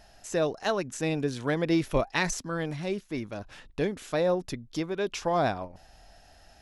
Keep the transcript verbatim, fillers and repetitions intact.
Sell Alexander's remedy for asthma and hay fever. Don't fail to give it a trial.